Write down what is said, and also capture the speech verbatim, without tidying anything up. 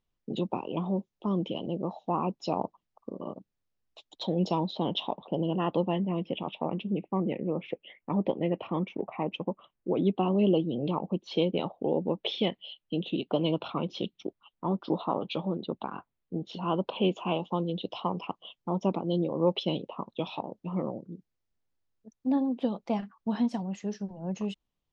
你就把然后放点那个花椒和葱姜蒜炒和那个辣豆瓣酱一起炒，炒完之后你放点热水，然后等那个汤煮开之后，我一般为了营养会切一点胡萝卜片进去，跟那个汤一起煮，然后煮好了之后，你就把你其他的配菜也放进去烫烫，然后再把那牛肉片一烫就好了，就很容易。那那最后对啊，我很想问水煮牛肉就是